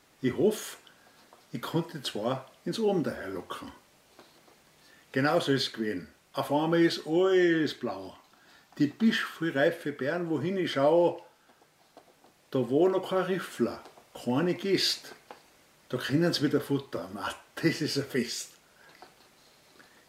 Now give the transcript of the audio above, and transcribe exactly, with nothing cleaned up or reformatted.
Ich hoffe, ich konnte die zwei ins Abenteuer locken. Genauso ist es gewesen. Auf einmal ist alles blau. Die bischvollreife Beeren, wohin ich schaue, da war noch kein Riffler, keine Gäste. Da können sie wieder futtern. Das ist ein Fest.